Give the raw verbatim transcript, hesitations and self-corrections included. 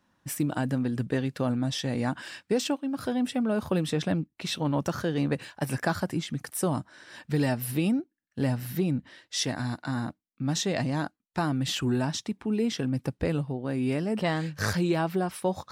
לשים אדם ולדבר איתו על מה שהיה, ויש הורים אחרים שהם לא יכולים, שיש להם כישרונות אחרים, אז לקחת איש מקצוע, ולהבין, להבין שמה שהיה פעם משולש טיפולי של מטפל הורה ילד, כן. חייב להפוך